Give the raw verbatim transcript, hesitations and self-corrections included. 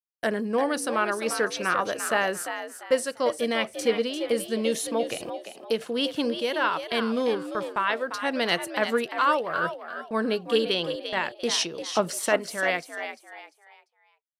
an enormous amount of research now that says physical inactivity is the new smoking. If we can get up and move for five or ten minutes every hour, we're negating that issue of sedentary activity.